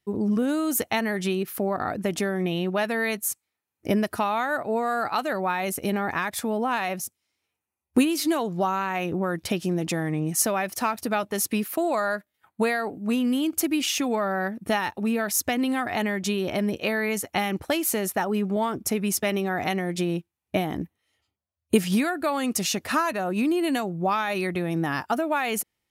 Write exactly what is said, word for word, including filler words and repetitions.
lose energy for the journey, whether it's in the car or otherwise in our actual lives, we need to know why we're taking the journey. So I've talked about this before, where we need to be sure that we are spending our energy in the areas and places that we want to be spending our energy in. If you're going to Chicago, you need to know why you're doing that. Otherwise,